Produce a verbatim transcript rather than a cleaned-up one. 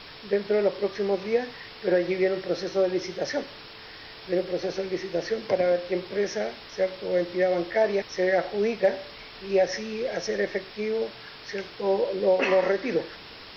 dentro de los próximos días, pero allí viene un proceso de licitación. Viene un proceso de licitación para ver qué empresa, ¿cierto?, o entidad bancaria se adjudica y así hacer efectivo, ¿cierto?, los, los retiros.